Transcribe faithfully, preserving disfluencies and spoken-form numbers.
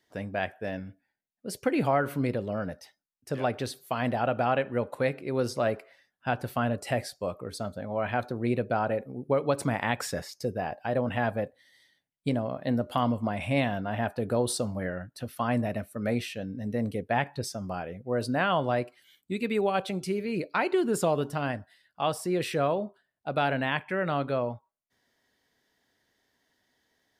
thing back then, it was pretty hard for me to learn it, to yeah. like just find out about it real quick. It was like, I have to find a textbook or something, or I have to read about it. What, what's my access to that? I don't have it, you know, in the palm of my hand. I have to go somewhere to find that information and then get back to somebody. Whereas now, like, you could be watching T V. I do this all the time. I'll see a show about an actor and I'll go,